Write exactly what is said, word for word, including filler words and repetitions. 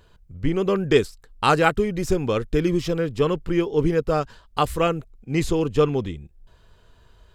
বিনোদন ডেস্ক, আজ আটই ডিসেম্বর টেলিভিশনের জনপ্রিয় অভিনেতা আফরান নিসোর জন্মদিন